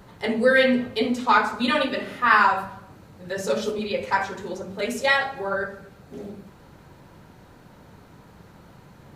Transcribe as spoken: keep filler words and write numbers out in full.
And we're in, in talks. We don't even have the social media capture tools in place yet. We're